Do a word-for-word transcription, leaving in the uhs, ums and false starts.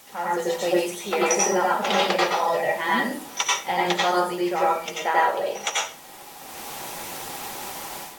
arms are placed here, so not putting in the palm of their hands, and constantly dropping it that way.